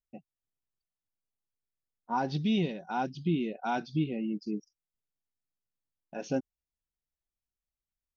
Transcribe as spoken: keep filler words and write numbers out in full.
आज भी है, आज भी है, आज भी है ये चीज। ऐसा